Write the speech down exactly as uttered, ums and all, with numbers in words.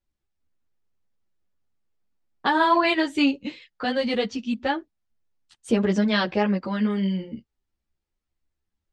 Ah, bueno, sí. Cuando yo era chiquita, siempre soñaba quedarme como en un,